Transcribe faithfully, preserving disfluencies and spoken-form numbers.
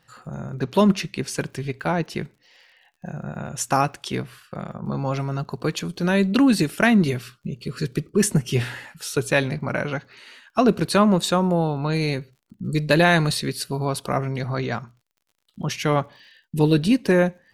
дипломчиків, сертифікатів, статків. Ми можемо накопичувати навіть друзів, френдів, якихось підписників в соціальних мережах. Але при цьому всьому ми віддаляємося від свого справжнього «я». Тому що володіти